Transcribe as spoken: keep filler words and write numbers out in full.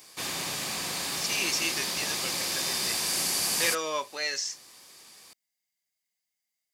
Sí, sí, te entiendo perfectamente. Pero pues